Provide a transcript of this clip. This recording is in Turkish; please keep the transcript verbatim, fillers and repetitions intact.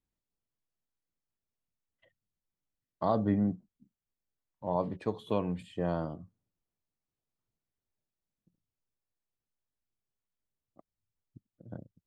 Abi benim abi çok zormuş ya.